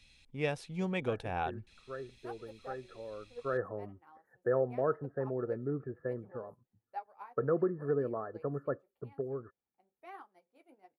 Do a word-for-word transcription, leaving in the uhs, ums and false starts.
Yes, you may go to add. Packages, gray What's the building, gray car, definition of gray home. meta-analysis? They all march in Answer the same order. They populated move to the same drum. individuals that were But either nobody's really dispersed alive. It's almost like the individually Borg. and found that giving them